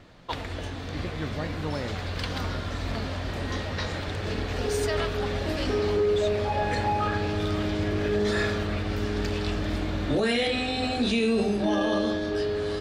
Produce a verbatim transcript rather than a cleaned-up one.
You think you're right in the way. We set up a big issue. When you walk